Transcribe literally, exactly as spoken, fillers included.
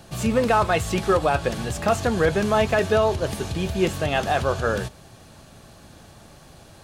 It's even got my secret weapon, this custom ribbon mic I built that's the beefiest thing I've ever heard.